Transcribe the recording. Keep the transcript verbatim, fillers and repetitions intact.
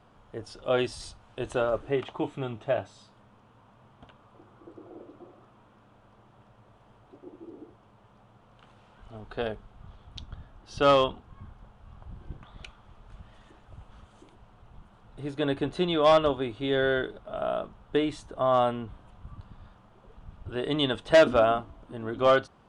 It's ice. It's a uh, page Kufnun Tes. Okay. So he's going to continue on over here, uh, based on the inyan of Teva in regards